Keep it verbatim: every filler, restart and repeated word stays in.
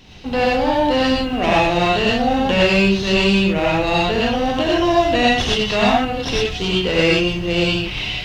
Diddle, diddle, daisy, diddle, diddle, daisy, darn the gypsy daisy.